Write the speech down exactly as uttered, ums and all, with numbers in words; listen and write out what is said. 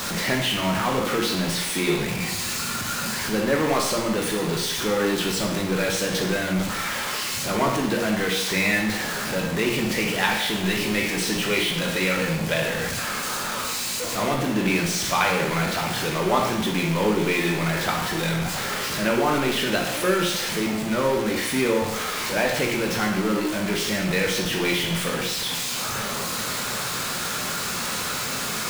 attention on how the person is feeling. Because I never want someone to feel discouraged with something that I said to them. I want them to understand that they can take action, they can make the situation that they are in better. I want them to be inspired when I talk to them. I want them to be motivated when I talk to them. And I want to make sure that first they know, they feel that I've taken the time to really understand their situation first.